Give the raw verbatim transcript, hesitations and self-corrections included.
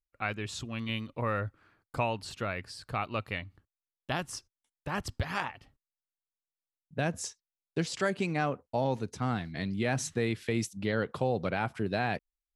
either swinging or called strikes, caught looking. That's that's bad. That's they're striking out all the time. And yes, they faced Garrett Cole, but after that,